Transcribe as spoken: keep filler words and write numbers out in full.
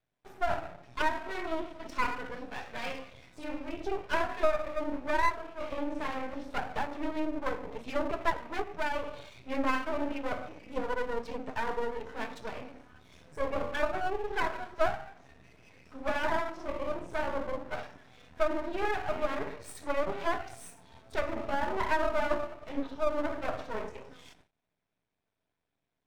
foot. Underneath the top of the foot, right? So you're reaching up and then grabbing the inside of the foot. That's really important. If you don't get that grip right, you're not going to be able to rotate the elbow in the correct way. So go underneath the top of the foot, grab onto the inside of the foot. From here, again, square the hips, start to bend the elbow and pull the foot towards you.